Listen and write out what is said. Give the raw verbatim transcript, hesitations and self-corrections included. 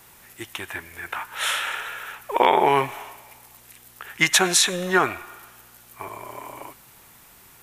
있게 됩니다. 어, 이천십 년 어,